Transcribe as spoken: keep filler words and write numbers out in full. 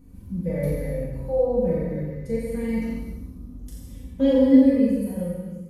very, very cool, very, very different. But one of the reasons I like using